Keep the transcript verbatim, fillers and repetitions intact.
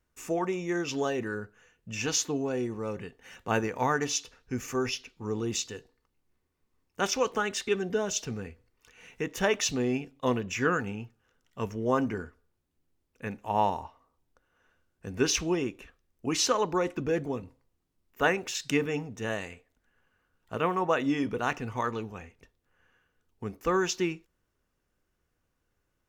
forty years later, just the way he wrote it, by the artist who first released it. That's what Thanksgiving does to me. It takes me on a journey of wonder and awe. And this week, we celebrate the big one, Thanksgiving Day. I don't know about you, but I can hardly wait. When Thursday